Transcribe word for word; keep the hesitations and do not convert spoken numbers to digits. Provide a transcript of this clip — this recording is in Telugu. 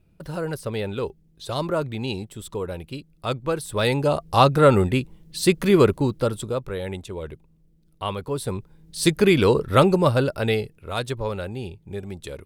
సాధారణ సమయంలో, సామ్రాజ్ఞిని చూసుకోవడానికి అక్బర్ స్వయంగా ఆగ్రా నుండి సిక్రీ వరకు తరచుగా ప్రయాణించేవాడు, ఆమె కోసం సిక్రీలో రంగ్ మహల్ అనే రాజభవనాన్ని నిర్మించారు.